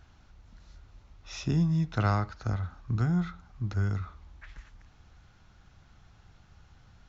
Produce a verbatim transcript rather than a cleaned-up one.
синий трактор дыр дыр